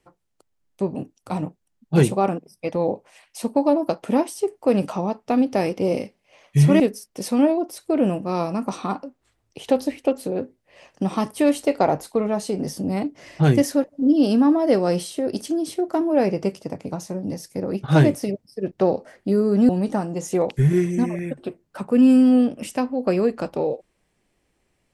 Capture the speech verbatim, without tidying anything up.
部分、あの、はい。場所があるんですけど、そこがなんかプラスチックに変わったみたいで、それえー、つってそれを作るのが、なんかは、一つ一つの発注してから作るらしいんですね。で、はい。それに今まではいっ週、いち、にしゅうかんぐらいでできてた気がするんですけど、1はい。ヶ月要するというニュースを見たんですよ。えなので、ちょっー、と確認した方が良いかと